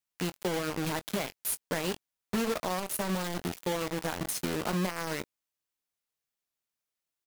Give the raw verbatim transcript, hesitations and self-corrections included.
before we had kids, right? We were all somewhere before we got into a marriage.